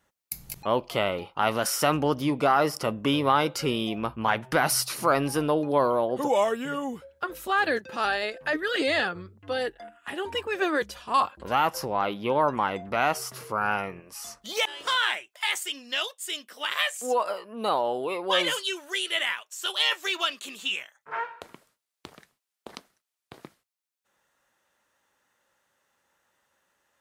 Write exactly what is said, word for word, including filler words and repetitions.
Okay, I've assembled you guys to be my team, my best friends in the world. Who are you? I'm flattered, Pi. I really am, but I don't think we've ever talked. That's why you're my best friends. Yeah, Pi! Passing notes in class? Well, no, it was... Why don't you read it out so everyone can hear?